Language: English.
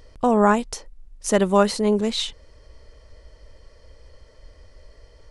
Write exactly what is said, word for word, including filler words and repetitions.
"All right," said a voice in English.